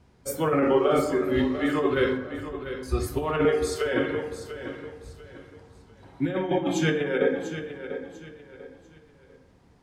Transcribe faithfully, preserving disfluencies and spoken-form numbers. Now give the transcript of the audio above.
Stvorene bogatstvo prirode sa stvorenim svetom. Nemoguće je